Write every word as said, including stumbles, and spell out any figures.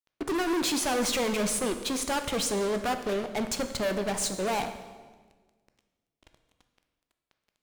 But the moment she saw the stranger asleep, she stopped her singing abruptly and tiptoed the rest of the way.